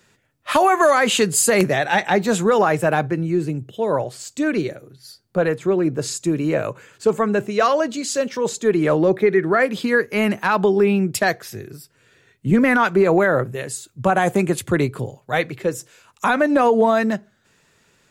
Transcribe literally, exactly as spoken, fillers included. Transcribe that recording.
However, I should say that. I, I just realized that I've been using plural studios, but it's really the studio. So from the Theology Central studio located right here in Abilene, Texas, you may not be aware of this, but I think it's pretty cool, right? Because I'm a no one.